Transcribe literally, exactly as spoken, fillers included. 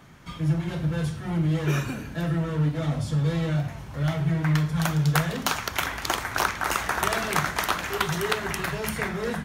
is that we got the best crew in the air everywhere we go. So they uh, are out here in the time of the day. Yeah, it was weird. It was so weird.